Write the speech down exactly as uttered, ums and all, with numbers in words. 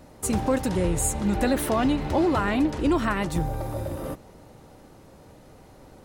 Em português, no telefone, online e no rádio.